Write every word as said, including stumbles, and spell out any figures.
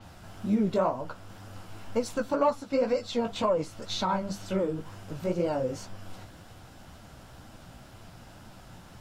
You dog. It's the philosophy of it's your choice that shines through the videos.